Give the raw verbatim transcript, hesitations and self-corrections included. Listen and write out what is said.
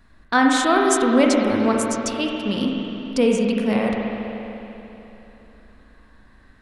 I'm sure Mister Winterbourne wants to take me, Daisy declared.